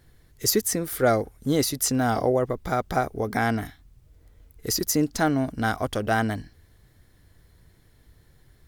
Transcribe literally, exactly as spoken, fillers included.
Asutene Frau nye asutene a ɔwɔ papaapa wɔ Ghana. Asutene Tano na ɔtɔ do anan.